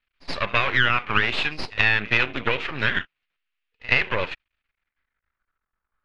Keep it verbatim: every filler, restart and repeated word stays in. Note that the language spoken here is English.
about your operations and be able to go from there. April,